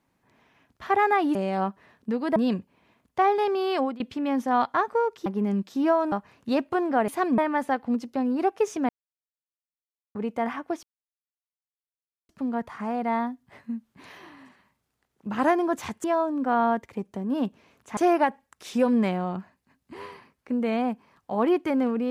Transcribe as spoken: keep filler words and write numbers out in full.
파란 아이예요. 누구다님, 딸내미 옷 입히면서 아구 아기는 귀여운 거, 예쁜 거래. 삼 닮아서 공주병이 이렇게 심해. 우리 딸 하고 싶은 거 다 해라. 말하는 거 자체 귀여운 것 그랬더니 자체가 귀엽네요. 근데 어릴 때는 우리